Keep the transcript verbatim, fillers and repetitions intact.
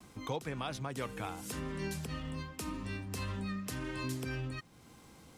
COPE más Mallorca.